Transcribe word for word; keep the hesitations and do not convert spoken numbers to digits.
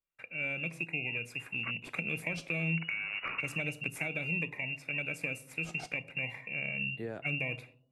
äh, Mexiko rüber zu fliegen. Ich könnte mir vorstellen, dass man das bezahlbar hinbekommt, wenn man das so als Zwischenstopp noch ähm, ja. einbaut.